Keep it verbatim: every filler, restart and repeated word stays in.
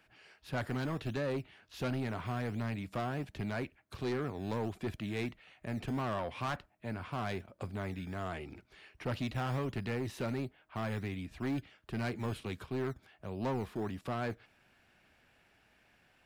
Sacramento today, sunny and a high of ninety-five. Tonight, clear and a low fifty-eight. And tomorrow, hot and a high of ninety-nine. Truckee, Tahoe today, sunny, high of eighty-three. Tonight, mostly clear and a low of forty-five.